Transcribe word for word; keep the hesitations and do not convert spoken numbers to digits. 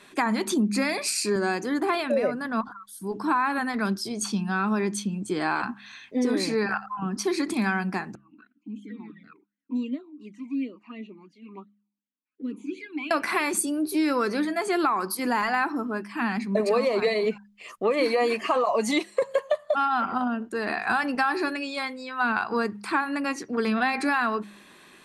感觉挺真实的，就是它也没有对，那种很浮夸的那种剧情啊或者情节啊，就嗯是嗯，确实挺让人感动的，挺喜欢的。嗯，你呢？你最近有看什么剧吗？我其实没有看新剧，我就是那些老剧来来回回看，什么哎，我《甄嬛》。也愿意，我也愿意看老剧。嗯嗯，对。然后你刚刚说那个燕妮嘛，我她那个《武林外传》，我